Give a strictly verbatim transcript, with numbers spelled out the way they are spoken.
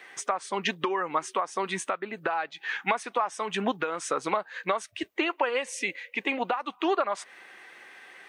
situação de dor, uma situação de instabilidade, uma situação de mudanças. Uma, nós, que tempo é esse que tem mudado tudo a nossa